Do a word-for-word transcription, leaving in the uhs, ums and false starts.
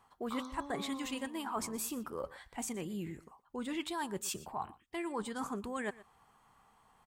我觉得他本身就是一个内耗型的性格，他现在抑郁了，我觉得是这样一个情况。但是我觉得很多人